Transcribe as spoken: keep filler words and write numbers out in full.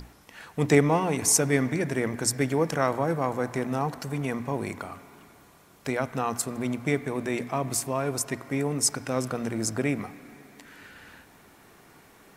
Un tie mājas saviem biedriem, kas bija otrā vaivā, vai tie nāktu viņiem palīgā. Tie atnāca un viņi piepildīja abas vaivas tik pilnas, ka tās gandrīz grima.